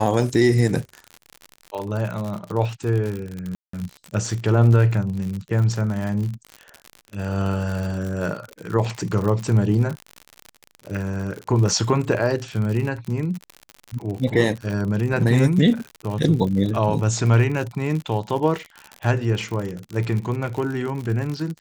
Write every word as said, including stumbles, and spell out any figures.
عملت ايه هنا؟ والله انا رحت، بس الكلام ده كان من كام سنة يعني. آه رحت جربت مارينا. آه كنت بس كنت قاعد في مارينا اتنين. وك... مكان. آه مارينا مدينة اتنين اتنين. تعت- حلوة مدينة اه اتنين. بس مارينا اتنين تعتبر هادية شوية، لكن كنا كل يوم بننزل